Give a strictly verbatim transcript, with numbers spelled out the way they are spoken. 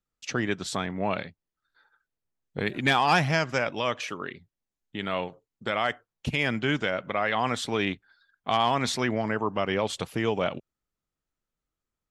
treated the same way. Now I have that luxury, you know, that I can do that, but I honestly, I honestly want everybody else to feel that way.